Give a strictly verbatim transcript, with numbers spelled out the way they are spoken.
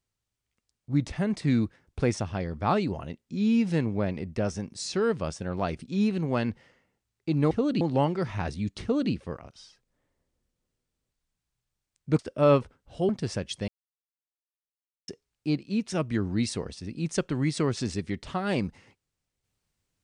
we tend to place a higher value on it, even when it doesn't serve us in our life, even when it no longer has utility for us. Because of holding to such things, it eats up your resources. It eats up the resources of your time.